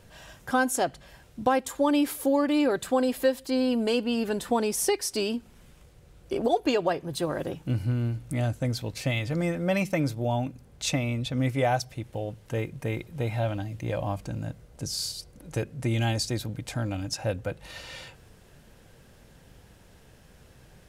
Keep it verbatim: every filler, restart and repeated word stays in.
concept. By twenty forty or twenty fifty, maybe even twenty sixty, it won't be a white majority. Mm-hmm. Yeah, things will change. I mean, many things won't change. I mean, if you ask people, they, they, they have an idea often that this that the United States will be turned on its head. But